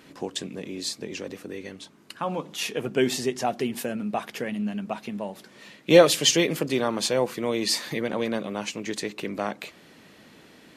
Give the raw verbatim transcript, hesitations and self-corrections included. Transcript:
important that he's that he's ready for the games. How much of a boost is it to have Dean Furman back training then and back involved? Yeah, it was frustrating for Dean and myself. You know, he's he went away on international duty, came back.